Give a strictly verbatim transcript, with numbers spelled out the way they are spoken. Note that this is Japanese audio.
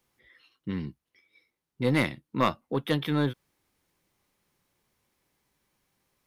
うん。でね、まあ、おっちゃんちの